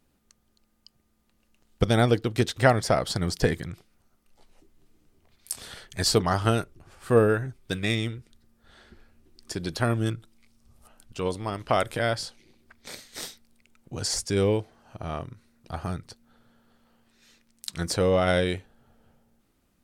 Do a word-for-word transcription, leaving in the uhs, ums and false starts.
But then I looked up kitchen countertops and it was taken. And so my hunt for the name to determine Joel's Mind Podcast was still um, a hunt until I